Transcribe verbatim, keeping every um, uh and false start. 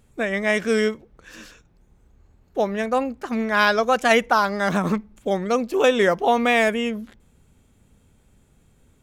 แต่ยังไงคือผมยังต้องทำงานแล้วก็ใช้ตังค์อะครับผมต้องช่วยเหลือพ่อแม่ที่